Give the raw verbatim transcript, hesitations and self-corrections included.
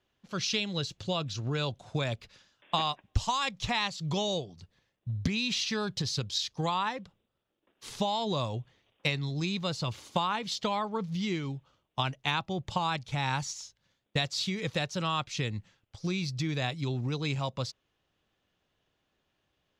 For shameless plugs real quick, uh, Podcast Gold. Be sure to subscribe, follow, and leave us a five-star review on Apple Podcasts. That's huge. If that's an option, please do that. You'll really help us.